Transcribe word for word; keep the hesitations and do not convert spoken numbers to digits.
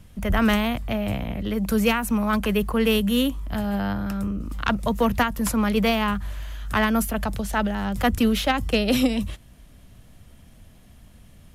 da me eh, l'entusiasmo anche dei colleghi, eh, ho portato insomma l'idea alla nostra caposabla Katiuscia che